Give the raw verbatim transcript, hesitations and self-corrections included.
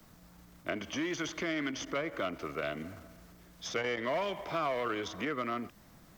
And Jesus came and spake unto them, saying, All power is given unto